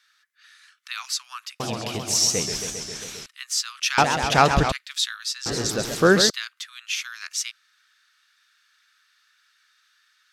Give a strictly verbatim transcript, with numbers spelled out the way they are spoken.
They also want to keep kids safe. And so Child, Child Protective Services is the first step to ensure that safety.